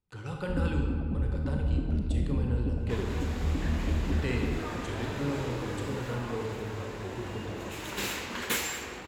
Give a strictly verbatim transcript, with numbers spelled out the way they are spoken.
కళాఖండాలు మన గతానికి ప్రత్యేకమైన లంకెలు. అంటే చరిత్రను పంచుకున్న దానిలో